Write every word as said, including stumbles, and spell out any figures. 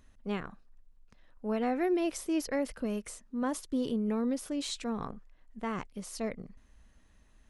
Now, whatever makes these earthquakes must be enormously strong, that is certain.